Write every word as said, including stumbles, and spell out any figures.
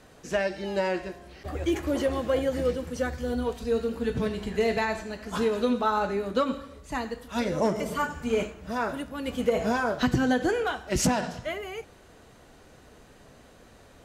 Güzel günlerdi. İlk kocama bayılıyordum, kucaklarına oturuyordum kulüp on ikide, ben sana kızıyordum, bağırıyordum. Sen de tutuyordun Esat diye, ha. Kulüp on ikide. Ha. Hatırladın mı? Esat. Evet.